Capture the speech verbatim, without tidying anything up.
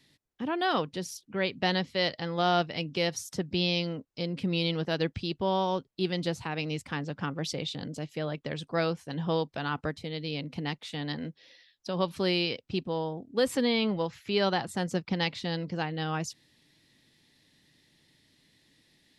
I don't know, just great benefit and love and gifts to being in communion with other people, even just having these kinds of conversations. I feel like there's growth and hope and opportunity and connection. And so hopefully people listening will feel that sense of connection, because I know I